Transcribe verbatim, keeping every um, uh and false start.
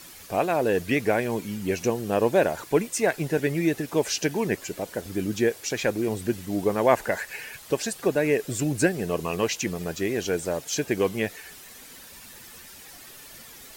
Pala, ale biegają i jeżdżą na rowerach. Policja interweniuje tylko w szczególnych przypadkach, gdy ludzie przesiadują zbyt długo na ławkach. To wszystko daje złudzenie normalności. Mam nadzieję, że za trzy tygodnie